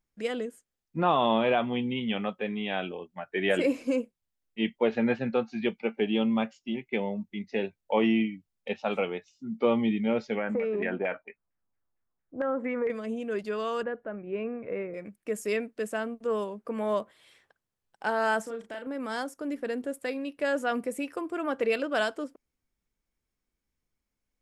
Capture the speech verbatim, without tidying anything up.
Diales. No, era muy niño, no tenía los materiales. Sí. Y pues en ese entonces yo prefería un Max Steel que un pincel. Hoy es al revés. Todo mi dinero se va en material Sí. de arte. No, sí, me imagino. Yo ahora también eh, que estoy empezando como a soltarme más con diferentes técnicas, aunque sí compro materiales baratos